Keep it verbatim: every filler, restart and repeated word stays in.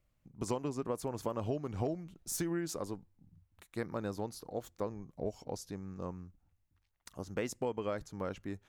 besondere Situation, es war eine Home-and-Home-Series, also kennt man ja sonst oft dann auch aus dem, ähm, aus dem Baseball-Bereich zum Beispiel.